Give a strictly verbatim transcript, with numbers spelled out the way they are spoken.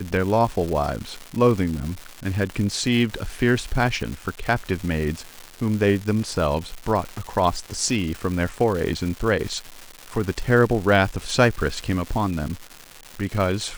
their lawful wives, loathing them, and had conceived a fierce passion for captive maids whom they themselves brought across the sea from their forays in Thrace. For the terrible wrath of Cyprus came upon them, because,